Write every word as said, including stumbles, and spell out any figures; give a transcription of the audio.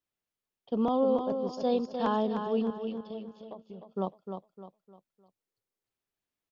Tomorrow at the same time bring me a tenth of your flock.